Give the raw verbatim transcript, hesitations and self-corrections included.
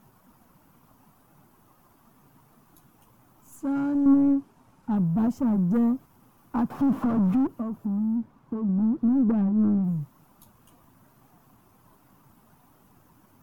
Sani Abacha jẹ́ akíkanjú ọkùnrin ogun nígbà ayé rẹ̀.